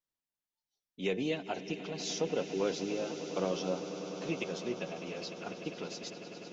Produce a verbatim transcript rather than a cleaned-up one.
Hi havia articles sobre poesia, prosa, crítiques literàries, articles històrics.